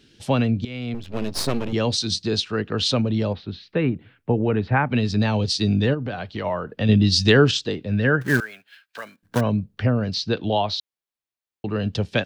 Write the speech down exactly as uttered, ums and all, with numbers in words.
fun and games when it's somebody else's district or somebody else's state. But what has happened is now it's in their backyard and it is their state, and they're hearing from from parents that lost children to fentanyl